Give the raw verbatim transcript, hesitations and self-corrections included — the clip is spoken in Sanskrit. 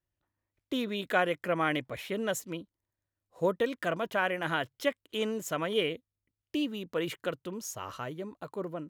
टी.वी.कार्यक्रमाणि पश्यन् अस्मि, होटेल्कर्मचारिणः चेक् इन् समये टी वी परिष्कर्तुं साहाय्यम् अकुर्वन्।